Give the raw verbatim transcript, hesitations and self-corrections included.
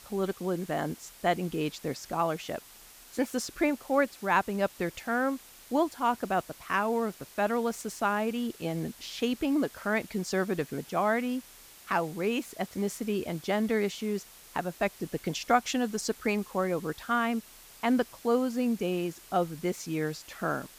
political events that engage their scholarship. Since the Supreme Court's wrapping up their term, we'll talk about the power of the Federalist Society in shaping the current conservative majority, how race, ethnicity, and gender issues have affected the construction of the Supreme Court over time, and the closing days of this year's term.